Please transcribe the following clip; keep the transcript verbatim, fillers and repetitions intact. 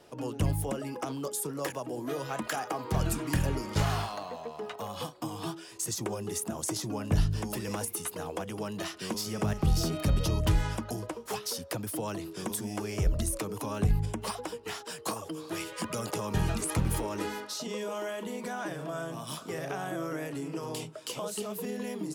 Don't fall in, I'm not so lovable. Real hard guy, I'm proud to be alone. Yeah. Uh-huh, uh-huh. Say she want this now, say she want that. Oh, feeling my teeth now, what they wonder. Oh, she a bad bitch, she can be joking. Oh, wah, she can be falling. Oh, two a.m. this can be calling. Wah, nah, go away, don't tell me this can be falling. She already got it, man. Uh-huh. Yeah, I already know. Also feeling me.